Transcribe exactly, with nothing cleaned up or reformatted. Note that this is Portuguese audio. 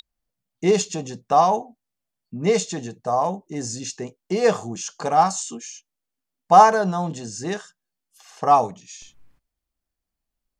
este edital, neste edital existem erros crassos, para não dizer fraudes.